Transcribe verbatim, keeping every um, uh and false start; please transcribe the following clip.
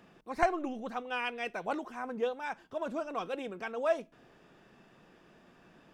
ก็ใช่มึงดูกูทำงานไงแต่ว่าลูกค้ามันเยอะมากก็มาช่วยกันหน่อยก็ดีเหมือนกันนะเว้ย